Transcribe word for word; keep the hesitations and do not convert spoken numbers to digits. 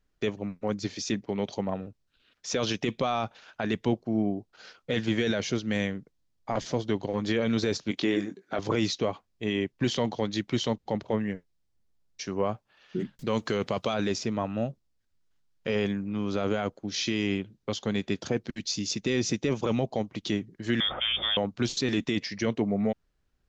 C'était vraiment difficile pour notre maman. Certes, j'étais pas à l'époque où elle vivait la chose, mais à force de grandir, elle nous a expliqué la vraie histoire. Et plus on grandit, plus on comprend mieux, tu vois. Oui. Donc, euh, papa a laissé maman. Elle nous avait accouchés lorsqu'on était très petits. C'était, c'était vraiment compliqué, vu le- en plus elle était étudiante au moment.